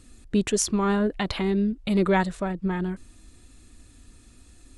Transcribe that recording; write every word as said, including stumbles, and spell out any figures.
Beatrice smiled at him in a gratified manner.